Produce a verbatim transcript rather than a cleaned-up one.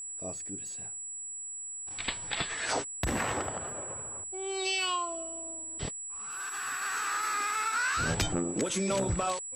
Oscuresa. What you know about